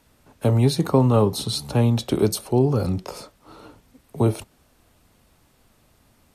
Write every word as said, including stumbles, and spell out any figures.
A musical note sustained to its full length with